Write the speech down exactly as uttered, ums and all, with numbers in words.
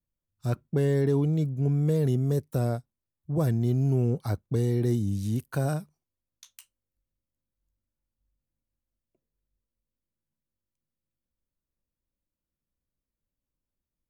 Àpẹẹrẹ onígun mẹ́rin mẹ́ta wà nínú àpẹẹrẹ ìyíká.